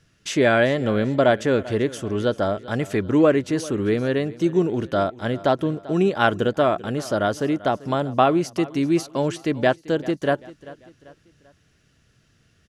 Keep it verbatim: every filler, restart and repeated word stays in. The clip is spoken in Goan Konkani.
शिंयाळें नोव्हेंबराचे अखेरेक सुरू जाता आनी फेब्रुवारीचे सुरवेमेरेन तिगून उरता आनी तातूंत उणी आर्द्रता आनी सरासरी तापमान बावीस ते तेवीस अंश ते ब्यात्तर ते त्र्यात्तर